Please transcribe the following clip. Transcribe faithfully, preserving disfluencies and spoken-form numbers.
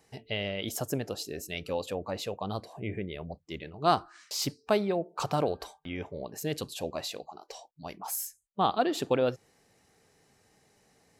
えー、一冊目としてですね、今日紹介しようかなというふうに思っているのが、失敗を語ろうという本をですね、ちょっと紹介しようかなと思います。まあ、ある種これは